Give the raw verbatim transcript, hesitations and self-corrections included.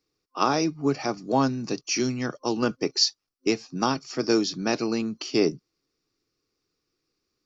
I would have won the Junior Olympics if not for those meddling kids.